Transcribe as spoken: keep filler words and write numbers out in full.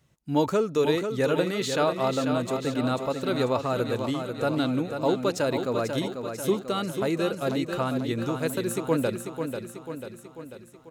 ಮೊಘಲ್ ದೊರೆ ಎರಡನೇ ಷಾ ಆಲಂನ ಜೊತೆಗಿನ ಪತ್ರವ್ಯವಹಾರದಲ್ಲಿ ತನ್ನನ್ನು ಔಪಚಾರಿಕವಾಗಿ ಸುಲ್ತಾನ್ ಹೈದರ್ ಅಲಿ ಖಾನ್ ಎಂದು ಹೆಸರಿಸಿಕೊಂಡನು.